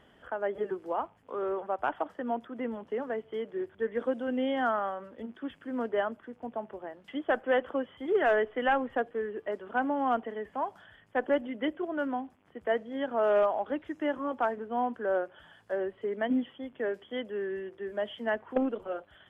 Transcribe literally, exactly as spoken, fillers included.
travailler le bois. Euh, on va pas forcément tout démonter, on va essayer de, de lui redonner un, une touche plus moderne, plus contemporaine. Puis ça peut être aussi, euh, c'est là où ça peut être vraiment intéressant, ça peut être du détournement, c'est-à-dire euh, en récupérant par exemple euh, ces magnifiques pieds de, de machine à coudre